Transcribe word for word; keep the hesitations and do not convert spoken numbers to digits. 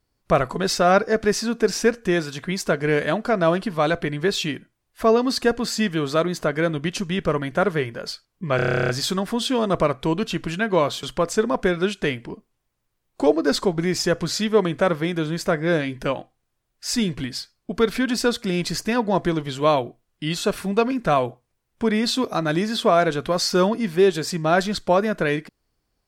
Para começar, é preciso ter certeza de que o Instagram é um canal em que vale a pena investir. Falamos que é possível usar o Instagram no B dois B para aumentar vendas, mas isso não funciona para todo tipo de negócios, pode ser uma perda de tempo. Como descobrir se é possível aumentar vendas no Instagram, então? Simples. O perfil de seus clientes tem algum apelo visual? Isso é fundamental. Por isso, analise sua área de atuação e veja se imagens podem atrair